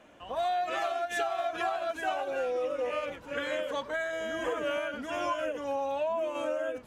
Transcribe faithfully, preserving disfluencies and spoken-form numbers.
B V B null null.